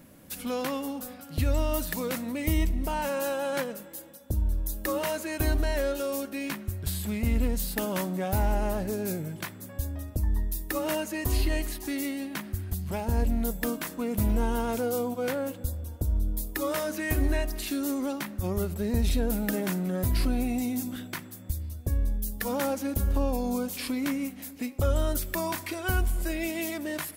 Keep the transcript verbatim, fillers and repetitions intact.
Flow, yours would meet mine. Was it a melody, the sweetest song I heard? Was it Shakespeare writing a book with not a word? Was it natural or a vision in a dream? Was it poetry, the unspoken theme? If